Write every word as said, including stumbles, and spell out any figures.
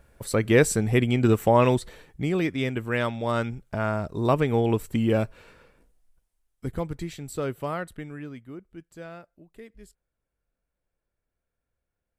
I guess, and heading into the finals, nearly at the end of round one. Uh, loving all of the uh, the competition so far. It's been really good, but uh, we'll keep this